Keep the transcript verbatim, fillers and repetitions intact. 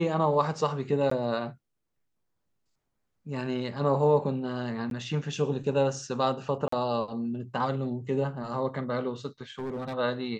انا وواحد صاحبي كده، يعني انا وهو كنا يعني ماشيين في شغل كده، بس بعد فتره من التعلم وكده، هو كان بقاله ست شهور وانا بقالي